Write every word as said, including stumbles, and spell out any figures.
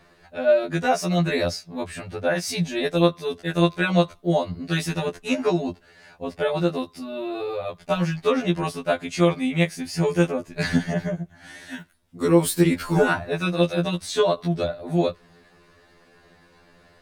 джи ти эй San Andreas, в общем-то, да, си джей, это вот, вот, это вот прям вот он, ну, то есть это вот Инглвуд, вот прям вот это вот, э, там же тоже не просто так, и черный, и мекс, и все вот это вот. Гроув-стрит, да, это вот, это вот все оттуда, вот.